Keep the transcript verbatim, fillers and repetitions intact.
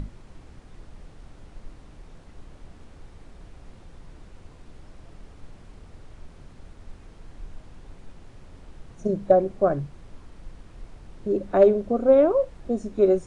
Sí, tal cual. Y hay un correo que si quieres